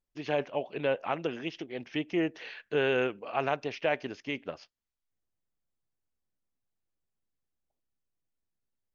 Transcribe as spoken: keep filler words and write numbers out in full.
sich halt auch in eine andere Richtung entwickelt, äh, anhand der Stärke des Gegners.